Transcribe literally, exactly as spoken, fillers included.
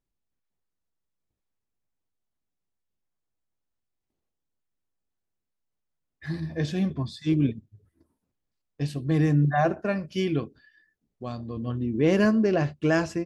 Eso es imposible. Eso, merendar tranquilo. Cuando nos liberan de las clases,